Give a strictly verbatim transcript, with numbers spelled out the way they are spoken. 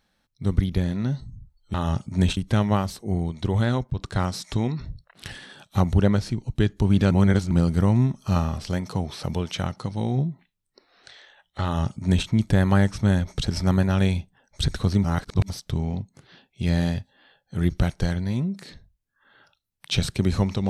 Dobrý den a dnes vítám vás u druhého podcastu a budeme si opět povídat o Ernst Milgrom a s Lenkou Sabolčákovou. A dnešní téma, jak jsme předznamenali v předchozím podcastu, je repatterning. Česky bychom to